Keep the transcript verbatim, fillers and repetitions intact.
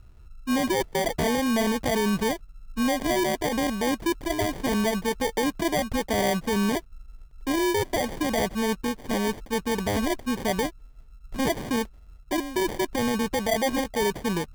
Nagata alanmanatarinja, Nahalataru Daititana Samrajyate Uttaradhyakara Jonno, Indo Farsi Rajnaitik Sanskritir Bahat Hisebe, Farsi উদ্দেশ্যে প্রণোদিত ব্যবহার করেছিল।